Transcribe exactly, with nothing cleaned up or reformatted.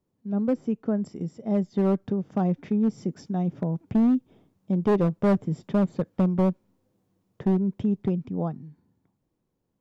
Number sequence is S zero two five three six nine four P and date of birth is twelve September twenty twenty one.